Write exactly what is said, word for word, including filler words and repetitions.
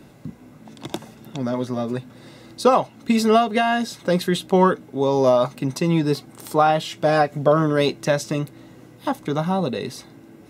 Well, that was lovely. So, peace and love, guys. Thanks for your support. We'll uh, continue this flashback burn rate testing after the holidays.